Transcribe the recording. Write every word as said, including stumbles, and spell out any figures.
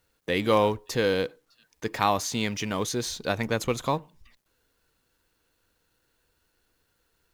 They go to the Coliseum Genosis. I think that's what it's called.